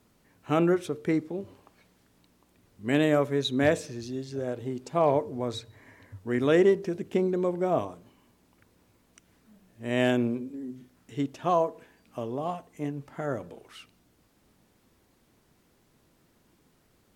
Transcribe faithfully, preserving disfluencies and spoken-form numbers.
hundreds of people. Many of his messages that he taught was related to the kingdom of God. And he taught a lot in parables.